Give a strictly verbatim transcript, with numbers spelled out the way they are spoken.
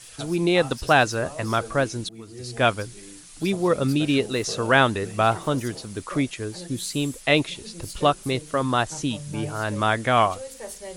As we neared the plaza and my presence was discovered, we were immediately surrounded by hundreds of the creatures who seemed anxious to pluck me from my seat behind my guard.